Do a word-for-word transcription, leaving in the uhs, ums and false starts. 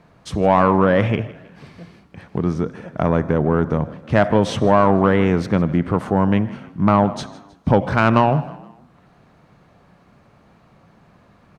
soiree. What is it? I like that word though. Capital Soiree is going to be performing. Mount Pocono.